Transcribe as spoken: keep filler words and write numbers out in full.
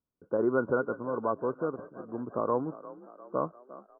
تقريبا سنة ألفين وأربعتاشر الجون بتاع راموس، صح؟